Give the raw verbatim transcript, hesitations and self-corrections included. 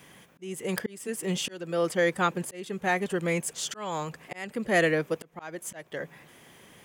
These increases ensure the military compensation package remains strong and competitive with the private sector.